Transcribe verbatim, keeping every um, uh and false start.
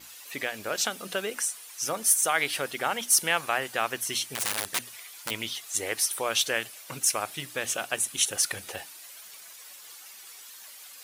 Figur in Deutschland unterwegs. Sonst sage ich heute gar nichts mehr, weil David sich in seiner Bild nämlich selbst vorstellt und zwar viel besser, als ich das könnte.